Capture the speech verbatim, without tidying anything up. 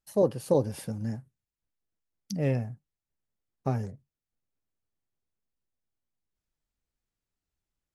そうです、そうですよね。ええ、はい。